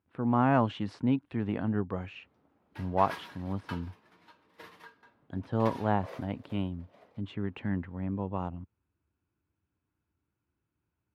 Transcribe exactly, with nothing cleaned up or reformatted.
For miles she sneaked through the underbrush and watched and listened, until at last night came and she returned to Rainbow Bottom.